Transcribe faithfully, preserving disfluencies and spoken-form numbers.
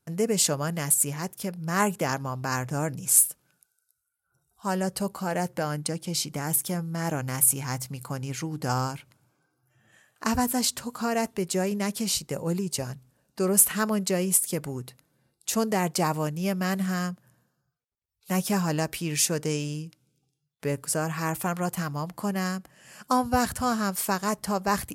بنده به شما نصیحت که مرگ درمان بردار نیست. حالا تو کارت به آنجا کشیده است که مرا نصیحت می کنی رو دار. عوضش تو کارت به جایی نکشیده اولی جان. درست همان جایی است که بود. چون در جوانی من هم نه که حالا پیر شده ای. بگذار حرفم را تمام کنم. آن وقت ها هم فقط تا وقتی